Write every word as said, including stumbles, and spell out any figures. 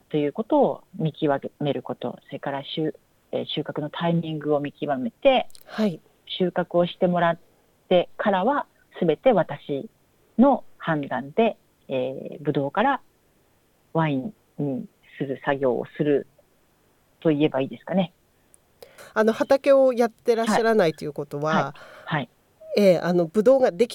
ということを見極めること、それから収、えー、収穫のタイミングを見極めて、はい、収穫をしてもらってからはすべて私の判断で、えー、ブドウからワインにする作業をすると言えばいいですかね。あの畑をやってらっしゃらないということは、はいはいはい、えー、あのブドウができ